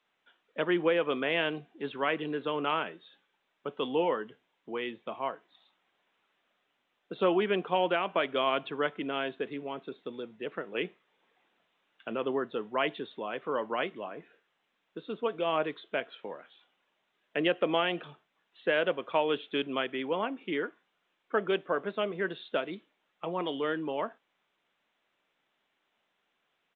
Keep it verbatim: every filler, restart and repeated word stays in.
Every way of a man is right in his own eyes, but the Lord weighs the hearts. So we've been called out by God to recognize that he wants us to live differently. In other words, a righteous life or a right life. This is what God expects for us. And yet the mindset of a college student might be, well, I'm here for a good purpose. I'm here to study. I want to learn more.